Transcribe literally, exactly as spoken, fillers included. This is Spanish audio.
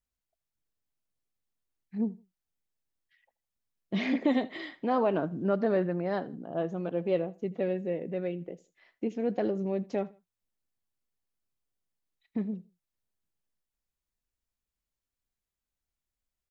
No, bueno, no te ves de mi edad, a eso me refiero, si te ves de, de veinte. Disfrútalos mucho.